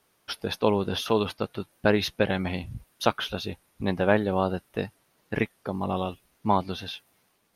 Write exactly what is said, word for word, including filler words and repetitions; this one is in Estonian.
Praegustest oludest soodustatud pärisperemehi - sakslasi - nende väljavaadete rikkamal alal - maadluses.